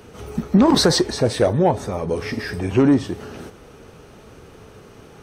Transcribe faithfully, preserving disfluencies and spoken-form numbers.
Non, ça c'est à moi, ça. Bon, je, je suis désolé.